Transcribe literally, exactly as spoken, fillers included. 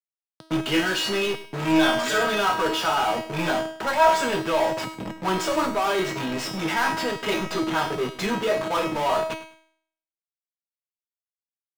Beginner sneak? No, certainly not for a child. No, perhaps an adult. When someone buys these, you have to take into account that they do get quite large.